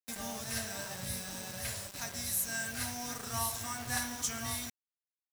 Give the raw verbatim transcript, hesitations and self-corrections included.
حدیث نور را خواندم چنین